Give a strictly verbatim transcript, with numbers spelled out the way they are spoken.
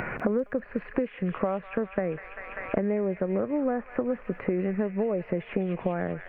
A look of suspicion crossed her face, and there was a little less solicitude in her voice as she inquired,